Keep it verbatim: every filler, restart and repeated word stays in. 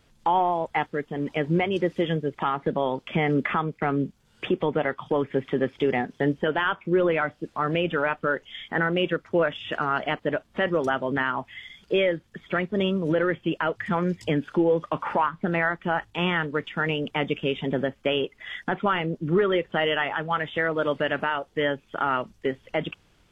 all efforts and as many decisions as possible can come from people that are closest to the students. And so that's really our our major effort and our major push uh, at the federal level now is strengthening literacy outcomes in schools across America and returning education to the state. That's why I'm really excited. I, I want to share a little bit about this uh, this education